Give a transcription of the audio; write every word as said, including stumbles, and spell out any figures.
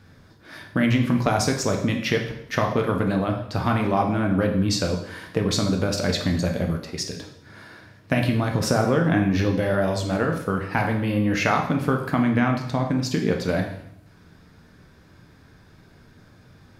Ranging from classics like mint chip, chocolate or vanilla, to honey labna and red miso, they were some of the best ice creams I've ever tasted. Thank you, Michael Sadler and Gilbert Elsmetter, for having me in your shop and for coming down to talk in the studio today.